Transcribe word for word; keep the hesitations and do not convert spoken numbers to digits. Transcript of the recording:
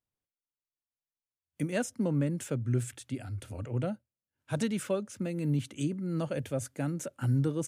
Im ersten Moment verblüfft die Antwort, oder? Hatte die Volksmenge nicht eben noch etwas ganz anderes